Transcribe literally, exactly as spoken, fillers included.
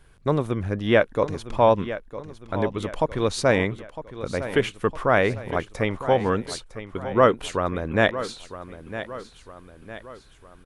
None of them had yet got his pardon, and it was a popular saying that they fished for prey like tame cormorants with ropes round their necks.